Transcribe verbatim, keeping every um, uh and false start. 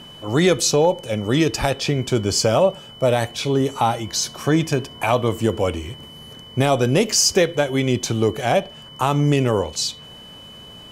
reabsorbed and reattaching to the cell, but actually are excreted out of your body. Now, the next step that we need to look at are minerals.